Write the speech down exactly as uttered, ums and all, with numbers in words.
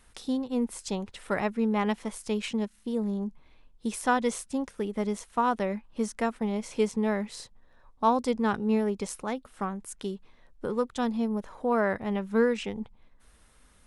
keen instinct for every manifestation of feeling, he saw distinctly that his father, his governess, his nurse, all did not merely dislike Vronsky, but looked on him with horror and aversion.